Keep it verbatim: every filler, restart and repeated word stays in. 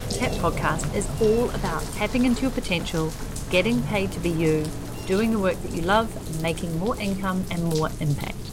Tap Podcast is all about tapping into your potential, getting paid to be you, doing the work that you love, making more income and more impact.